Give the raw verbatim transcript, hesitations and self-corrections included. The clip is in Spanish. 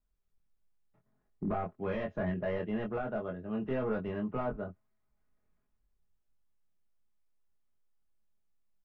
Va, pues, esa gente allá tiene plata, parece mentira, pero tienen plata.